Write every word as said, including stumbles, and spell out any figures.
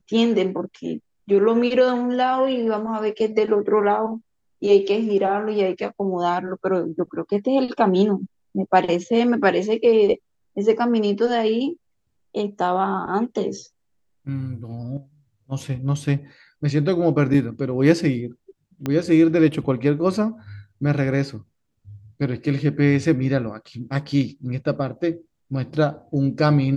tienden, porque yo lo miro de un lado y vamos a ver que es del otro lado y hay que girarlo y hay que acomodarlo, pero yo creo que este es el camino. Me parece, me parece que ese caminito de ahí estaba antes. Mm, no, no sé, no sé. Me siento como perdido, pero voy a seguir. Voy a seguir derecho. Cualquier cosa, me regreso. Pero es que el G P S, míralo, aquí, aquí, en esta parte, muestra un camino.